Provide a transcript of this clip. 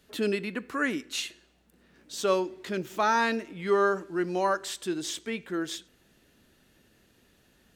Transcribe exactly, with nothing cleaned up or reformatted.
opportunity to preach. So confine your remarks to the speakers